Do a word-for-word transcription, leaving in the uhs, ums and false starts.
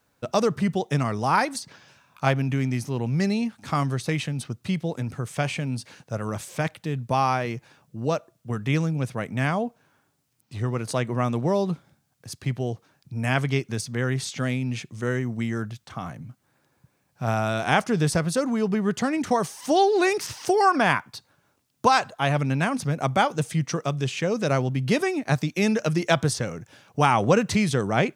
the other people in our lives. I've been doing these little mini conversations with people in professions that are affected by what we're dealing with right now. You hear what it's like around the world as people navigate this very strange, very weird time. Uh, after this episode, we will be returning to our full-length format. But I have an announcement about the future of the show that I will be giving at the end of the episode. Wow, what a teaser, right?